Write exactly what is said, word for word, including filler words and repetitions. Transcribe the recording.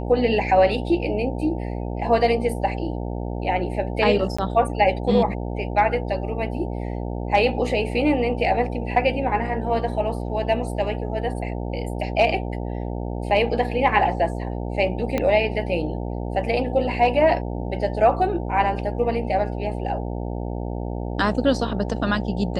كل اللي حواليكي ان انت هو ده اللي انت تستحقيه يعني. فبالتالي ايوه صح. الاشخاص اللي هيدخلوا مم. بعد التجربه دي هيبقوا شايفين ان انت قبلتي بالحاجه دي، معناها ان هو ده خلاص، هو ده مستواكي وهو ده استحقاقك، فيبقوا داخلين على اساسها فيدوكي القليل ده تاني، فتلاقي ان كل حاجه بتتراكم على التجربه اللي انت قابلتي بيها في الاول. على فكرة صح، بتفق معاكي جدا.